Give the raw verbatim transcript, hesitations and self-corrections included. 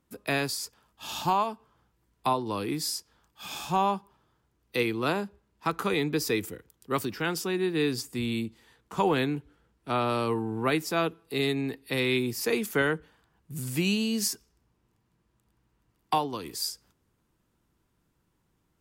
es ha alais ha ele hakohen besefer. Roughly translated is the Kohen uh, writes out in a sefer these alais.